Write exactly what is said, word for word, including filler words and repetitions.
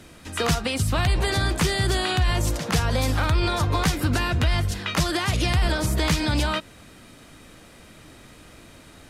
So I'll be swiping onto the rest. Darling, I'm not one for bad breath. All that yellow stain on your